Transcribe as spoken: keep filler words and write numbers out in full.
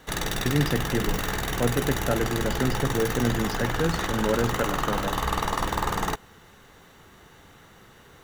És insectívor, pot detectar les vibracions que produeixen els insectes en moure's per la sorra.